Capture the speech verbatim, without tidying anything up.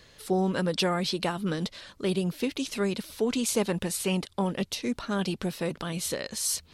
form a majority government, leading fifty-three to forty-seven percent on a two-party preferred basis.